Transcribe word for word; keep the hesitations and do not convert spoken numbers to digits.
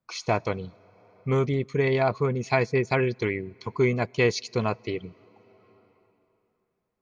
クした後に、ムービープレイヤー風に再生されるという得意な形式となっている。